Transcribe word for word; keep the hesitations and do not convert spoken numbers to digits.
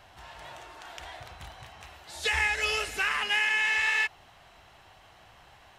Jerusalém!